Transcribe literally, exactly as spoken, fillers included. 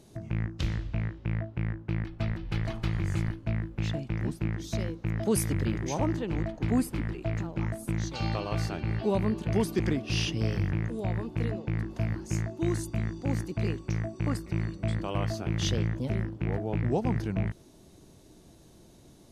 Pusti priču. U ovom trenutku. Pusti priču. Talasanje. U ovom trenutku. Pusti priču. Šet. U ovom trenutku. Talasanje. Pusti. Pusti priču. Pusti priču. Talasanje. Šetnja. U ovom, u ovom trenutku.